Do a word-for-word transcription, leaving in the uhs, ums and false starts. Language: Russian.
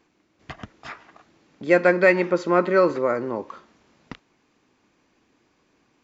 Я тогда не посмотрел звонок.